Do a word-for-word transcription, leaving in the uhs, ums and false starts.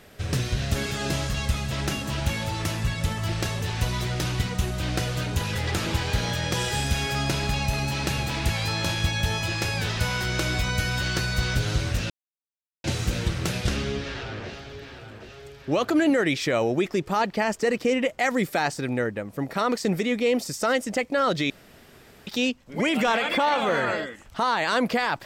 Welcome to Nerdy Show, a weekly podcast dedicated to every facet of nerddom, from comics and video games to science and technology. We've got it covered! Hi, I'm Cap.